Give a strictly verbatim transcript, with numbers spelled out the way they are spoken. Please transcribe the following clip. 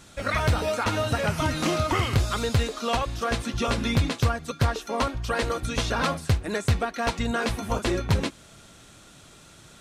I'm in the club, try to jolly, try to cash fun, try not to shout, and I sit back at the night for forty.